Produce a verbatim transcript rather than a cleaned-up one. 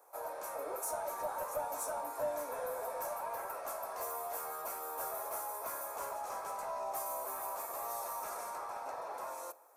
Looks like I found something new.